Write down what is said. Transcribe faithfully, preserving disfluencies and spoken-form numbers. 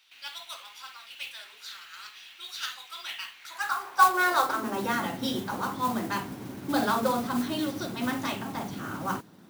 แล้วปรากฏว่าพอตอนที่ไปเจอลูกค้าลูกค้าเขาก็เหมือนแบบเขาก็ต้องจ้องหน้าเราตามมารยาทอะพี่แต่ว่าพอเหมือนแบบเหมือนเราโดนทำให้รู้สึกไม่มั่นใจตั้งแต่เช้าอะ